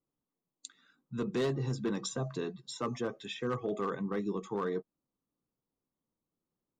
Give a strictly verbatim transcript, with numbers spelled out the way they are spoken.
The bid has been accepted, subject to shareholder and regulatory approval.